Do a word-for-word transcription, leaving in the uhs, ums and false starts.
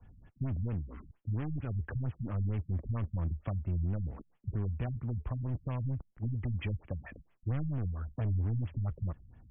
Remember, dreams are the constant our racing countdown to fight the unknown. Through adaptable problem solving, we do just that. Learn more at Wings dot com.